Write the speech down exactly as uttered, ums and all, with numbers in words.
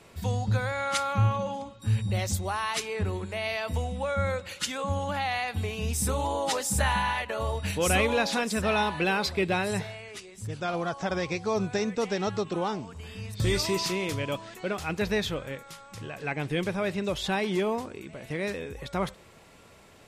Fool girl, that's why it'll never work. You have me suicidal. Por ahí Blas Sánchez. Hola Blas, ¿qué tal? ¿Qué tal? Buenas tardes. Qué contento te noto, Truán. Sí, sí, sí, pero bueno, antes de eso, eh, la, la canción empezaba diciendo Sai yo y parecía que estabas